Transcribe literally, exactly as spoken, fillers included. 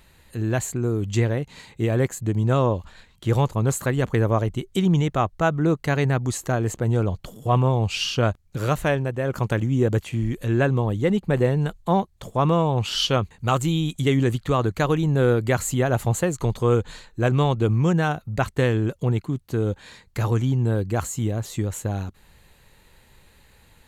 Laszlo Djere et Alex de Minaur, qui rentre en Australie après avoir été éliminé par Pablo Carrena Busta, l'Espagnol, en trois manches. Rafael Nadal, quant à lui, a battu l'Allemand Yannick Madden en trois manches. Mardi, il y a eu la victoire de Caroline Garcia, la Française, contre l'Allemande Mona Barthel. On écoute Caroline Garcia sur sa